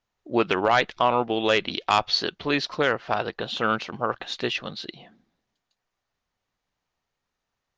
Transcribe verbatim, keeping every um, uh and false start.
Would the Right Honourable Lady opposite please clarify the concerns from her constituency?